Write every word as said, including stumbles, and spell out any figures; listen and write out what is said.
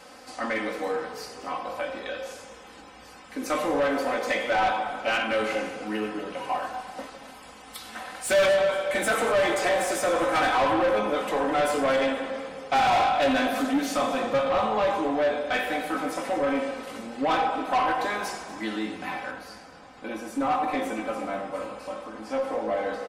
are made with words, not with ideas. Conceptual writers want to take that, that notion really, really to heart. So conceptual writing tends to set up a kind of algorithm to organize the writing uh, and then produce something. But unlike Lewitt, I think for conceptual writing, what the product is really matters. That is, it's not the case that it doesn't matter what it looks like. For conceptual writers,